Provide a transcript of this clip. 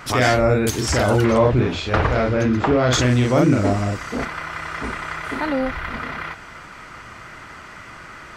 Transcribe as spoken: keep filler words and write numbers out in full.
Ja, das ist ja unglaublich. Er hat da seinen Führerschein gewonnen, oder was? Hallo.